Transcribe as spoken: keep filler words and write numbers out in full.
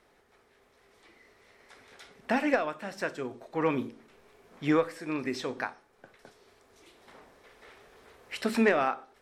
誰が私たちを試み誘惑するのでしょうか。一つ目は